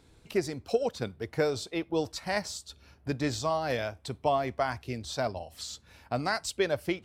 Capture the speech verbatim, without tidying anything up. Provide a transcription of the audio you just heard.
Is important because it will test the desire to buy back in sell-offs, and that's been a feature